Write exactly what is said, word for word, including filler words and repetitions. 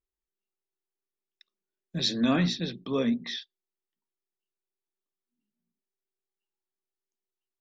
As nice as Blake's?